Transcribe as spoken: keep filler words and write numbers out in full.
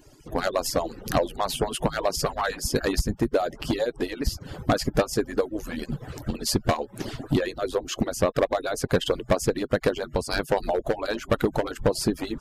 com relação aos maçons, com relação a, esse, a essa entidade que é deles, mas que está cedida ao governo municipal. E aí nós vamos começar a trabalhar essa questão de parceria para que a gente possa reformar o colégio, para que o colégio possa servir